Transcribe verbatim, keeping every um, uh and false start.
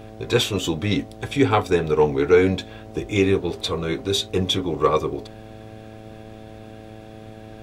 The difference will be, if you have them the wrong way round, the area will turn out this integral rather will